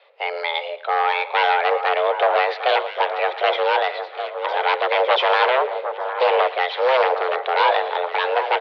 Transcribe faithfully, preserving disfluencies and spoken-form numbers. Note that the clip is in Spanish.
En México, Ecuador, en Perú, tú ves que los partidos tradicionales hace rato que inflacionaron y en lo que son electorales, los grandes